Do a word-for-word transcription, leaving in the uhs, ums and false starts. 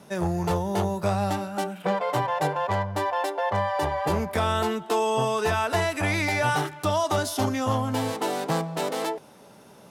Un hogar, un canto de alegría, todo es unión.